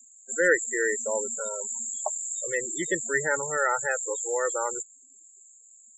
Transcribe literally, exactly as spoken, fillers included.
I'm very curious all the time. I mean, you can free handle her, I have before, but I'm just,